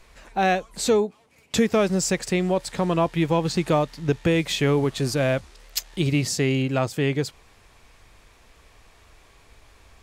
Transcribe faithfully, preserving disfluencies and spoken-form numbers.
Uh, so, two thousand sixteen, what's coming up? You've obviously got the big show, which is uh, E D C Las Vegas.